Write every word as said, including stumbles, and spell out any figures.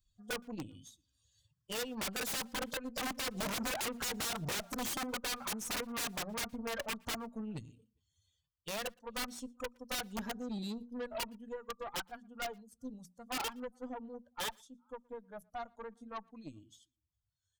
Police. এই মাদ্রাসা পরিচালিত হতো জিহাদে আল কায়দার জাতীয় সংগঠন আনসারুল্লাহ বাংলা টিমের অর্থানুকূল্যে। এর প্রধান শিক্ষক তথা জিহাদি লিঙ্কম্যান অভিযোগে গত আঠাশ জুলাই মুফতি মুস্তাফা আহমেদ সহ মোট আট শিক্ষককে গ্রেফতার করেছিল পুলিশ।